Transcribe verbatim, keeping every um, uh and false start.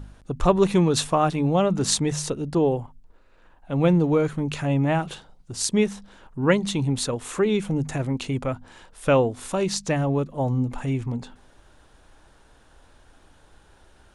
The publican was fighting one of the smiths at the door, and when the workman came out, the smith, wrenching himself free from the tavern keeper, fell face downward on the pavement.